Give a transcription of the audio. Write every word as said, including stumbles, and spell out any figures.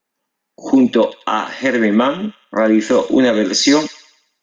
Junto a Herbie Mann realizó una versión